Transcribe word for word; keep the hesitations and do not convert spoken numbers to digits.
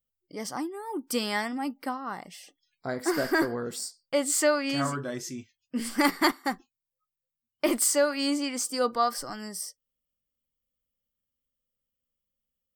Yes, I know, Dan. My gosh. I expect the worst. It's so easy. Tower dicey. It's so easy to steal buffs on this.